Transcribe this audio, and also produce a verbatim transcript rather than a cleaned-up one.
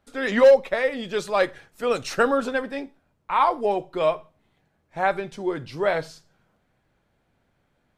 You okay? You just like feeling tremors and everything? I woke up having to address